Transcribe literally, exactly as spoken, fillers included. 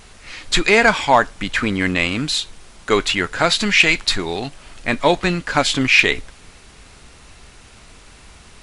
To add a heart between your names, go to your Custom Shape tool and open Custom Shape.